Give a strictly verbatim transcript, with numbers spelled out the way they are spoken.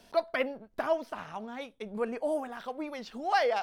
ก็เป็นเจ้าสาวไงไอ้วาริโอเวลาเขาวิ่งไปช่วยอ่ะ